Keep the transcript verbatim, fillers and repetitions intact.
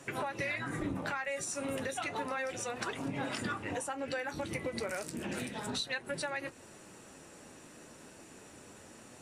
Poate care sunt deschid mai orizonturi, sunt anul doi la horticultură și mi-ar plăcea mai departe.